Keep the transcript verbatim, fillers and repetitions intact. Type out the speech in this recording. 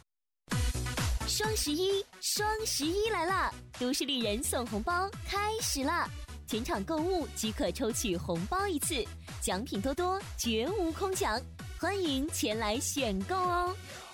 双十一，双十一来啦！都市丽人送红包开始啦！全场购物即可抽取红包一次，奖品多多，绝无空奖，欢迎前来选购哦！